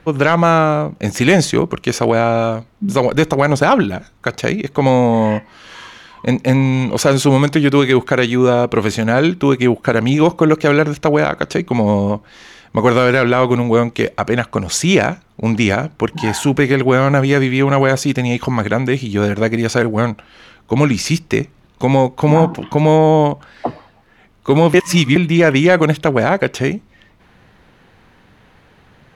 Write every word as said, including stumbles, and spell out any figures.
drama en silencio, porque esa weá, de esta weá no se habla, ¿cachai? Es como... En, en, o sea, en su momento yo tuve que buscar ayuda profesional, tuve que buscar amigos con los que hablar de esta weá, ¿cachai? Como... Me acuerdo haber hablado con un weón que apenas conocía un día, porque supe que el weón había vivido una weá así, tenía hijos más grandes, y yo de verdad quería saber, weón, ¿cómo lo hiciste? ¿Cómo, cómo, cómo, cómo viví el día a día con esta weá, cachai?